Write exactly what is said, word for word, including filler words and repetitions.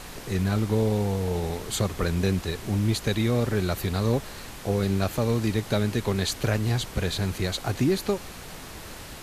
en algo sorprendente, un misterio relacionado o enlazado directamente con extrañas presencias. ¿A ti esto